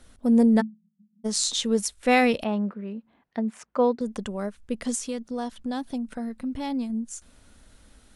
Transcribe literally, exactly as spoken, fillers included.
When the nun heard this, she was very angry, and scolded the dwarf because he had left nothing for her companions.